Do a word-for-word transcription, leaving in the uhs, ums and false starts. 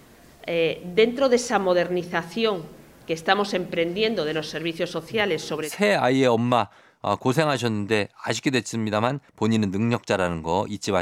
Eh, dentro de esa modernización que estamos emprendiendo de los servicios sociales sobre 새 아이의 엄마 고생하셨는데 아쉽게 됐습니다만 본인은 능력자라는 거 잊지 마시고